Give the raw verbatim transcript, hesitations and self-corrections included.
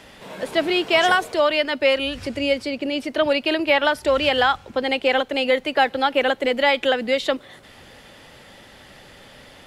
Stephanie, Kerala story എന്ന പേരിൽ ചിത്രീകരിച്ചിരിക്കുന്ന ഈ ചിത്രം ഒരിക്കലും കേരള സ്റ്റോറി അല്ല. ഒപ്പം തന്നെ കേരളത്തിനെ ഇകഴ്ത്തി കാട്ടുന്ന, കേരളത്തിനെതിരായിട്ടുള്ള വിദ്വേഷം